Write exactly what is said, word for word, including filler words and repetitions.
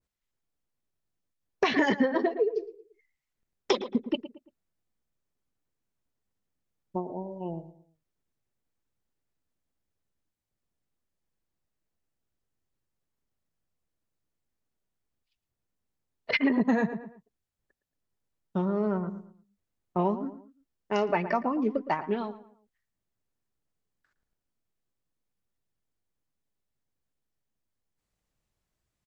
Ồ. Ờ. Ủa, ờ, bạn có món gì phức tạp nữa không?